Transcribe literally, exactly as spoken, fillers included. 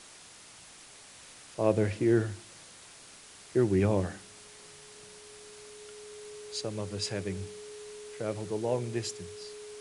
Father, here, here we are. Some of us having traveled a long distance